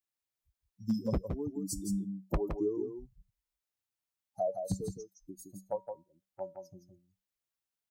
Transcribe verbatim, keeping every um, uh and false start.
The authorities in Bordeaux have searched this compartment on the train.